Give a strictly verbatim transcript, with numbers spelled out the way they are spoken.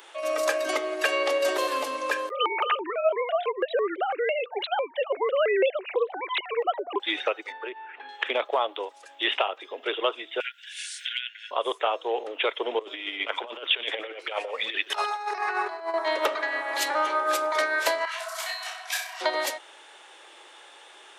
Gli Stati membri, fino a quando gli Stati, compreso la Svizzera, hanno adottato un certo numero di raccomandazioni che noi abbiamo indirizzato.